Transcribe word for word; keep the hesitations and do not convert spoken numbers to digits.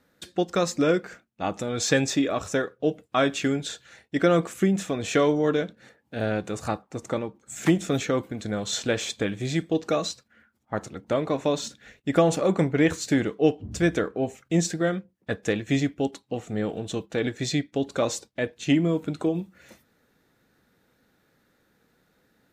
podcast leuk? Laat een recensie achter op iTunes. Je kan ook vriend van de show worden. Uh, dat, gaat, dat kan op vriendvandeshow.nl slash televisiepodcast. Hartelijk dank alvast. Je kan ons ook een bericht sturen op Twitter of Instagram, at televisiepod, of mail ons op televisiepodcast at gmail dot com.